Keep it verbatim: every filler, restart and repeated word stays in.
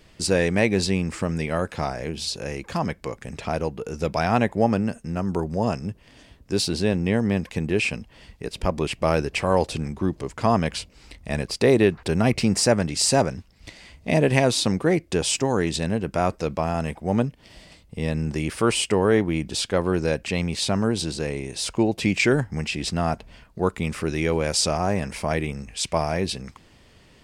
is a magazine from the archives, a comic book entitled The Bionic Woman Number One. This is in near mint condition. It's published by the Charlton Group of Comics, and it's dated to nineteen seventy-seven. And it has some great uh, stories in it about the Bionic Woman. In the first story, we discover that Jamie Summers is a school teacher when she's not working for the O S I and fighting spies and